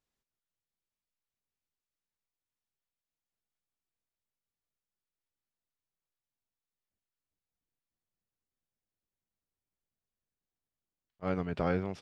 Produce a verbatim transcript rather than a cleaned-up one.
Ouais, non, mais t'as raison.